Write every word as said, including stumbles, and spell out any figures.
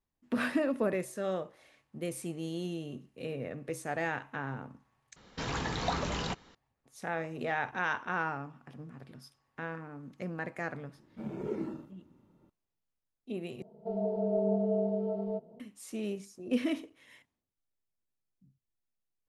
Por eso decidí eh, empezar a, a, ¿sabes? Y a, a- a armarlos, a enmarcarlos. Y, y di- sí, sí.